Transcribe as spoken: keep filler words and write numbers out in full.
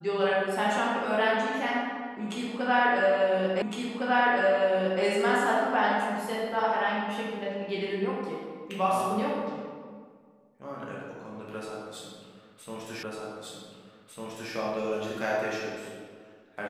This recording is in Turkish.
olarak sen şu an bir öğrenciyken ülkeyi bu kadar, eee, ülkeyi bu kadar, eee, ezmen sayfa bence çünkü senin daha herhangi bir şekilde bir gelirin yok ki. Bir vasfın yok ki. Yani evet, o konuda biraz haklısın. Sonuçta şu biraz haklısın. Sonuçta şu anda öğrencilik hayatı yaşıyoruz. Her